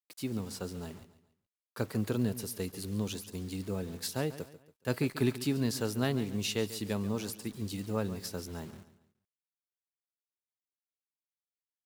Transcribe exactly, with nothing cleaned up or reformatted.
коллективного сознания. Как интернет состоит из множества индивидуальных сайтов, так и коллективное сознание вмещает в себя множество индивидуальных сознаний.